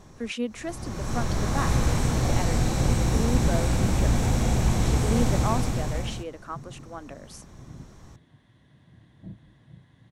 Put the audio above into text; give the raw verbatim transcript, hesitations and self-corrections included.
for she had twisted the front to the back to add her blue bow feature. She believed that altogether she had accomplished wonders.